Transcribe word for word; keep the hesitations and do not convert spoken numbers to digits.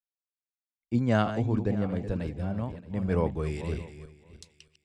inya ũhurithania maita na ithano nĩ mĩrongo ĩrĩ.